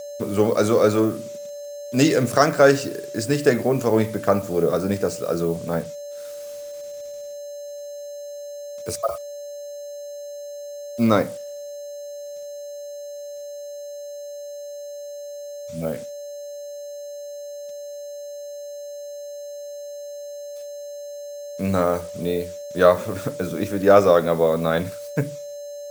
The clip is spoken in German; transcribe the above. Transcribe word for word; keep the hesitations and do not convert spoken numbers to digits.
So, also, also, nee, in Frankreich ist nicht der Grund, warum ich bekannt wurde. Also nicht das, also, nein. Das war, nein, nein. Na, nee. Ja, also ich würde ja sagen, aber nein.